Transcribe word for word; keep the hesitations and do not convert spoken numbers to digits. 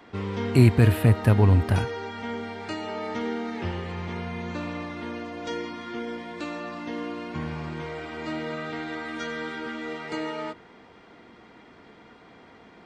e perfetta volontà.